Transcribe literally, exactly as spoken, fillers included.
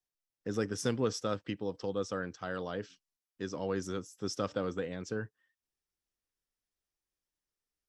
is like the simplest stuff people have told us our entire life is always the, the stuff that was the answer.